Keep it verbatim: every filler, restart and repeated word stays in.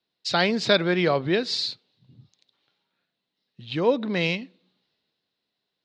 Science are very obvious. योग में